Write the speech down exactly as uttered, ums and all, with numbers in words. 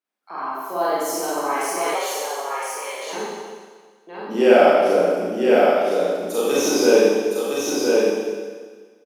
um, flood and sea level rise management. No? No? Yeah, exactly. Yeah, exactly. So this is a so this is a